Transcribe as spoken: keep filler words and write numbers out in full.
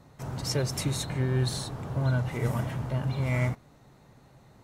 Just has two screws, one up here, one down here.